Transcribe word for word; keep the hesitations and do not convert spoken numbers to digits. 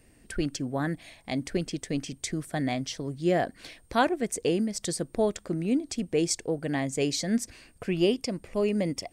twenty-one and twenty twenty-two financial year. Part of its aim is to support community-based organizations, create employment